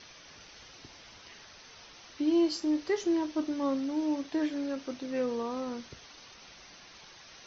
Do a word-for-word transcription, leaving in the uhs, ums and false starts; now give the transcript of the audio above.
Песня, ты ж меня подманул, ты же меня подвела.